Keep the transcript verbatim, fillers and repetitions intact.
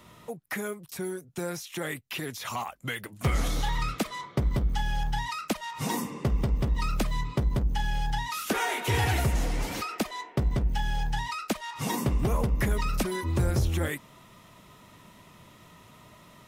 Welcome to the Stray Kids Hot Megaverse. Stray Kids! Welcome to the Stray